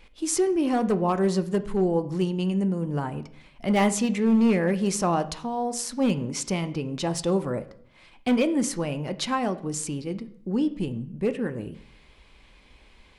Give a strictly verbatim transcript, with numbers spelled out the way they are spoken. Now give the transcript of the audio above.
He soon beheld the waters of the pool gleaming in the moonlight, and as he drew near he saw a tall swing standing just over it, and in the swing a child was seated, weeping bitterly.